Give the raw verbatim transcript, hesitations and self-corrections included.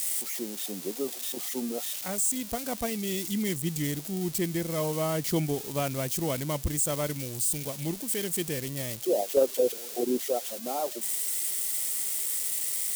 asi panga paine imwe vhidhiyo iri kutendererawo vachombo vanhu vachirohwa nemapurisa vari muusungwa. Muri kuferefeta here nyaya?